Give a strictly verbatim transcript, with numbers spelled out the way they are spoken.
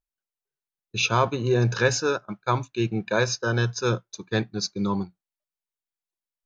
Ich habe Ihr Interesse am Kampf gegen Geisternetze zur Kenntnis genommen.